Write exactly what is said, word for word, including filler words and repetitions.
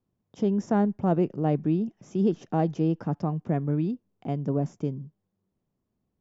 Cheng San Public Library C H I J Katong Primary and The Westin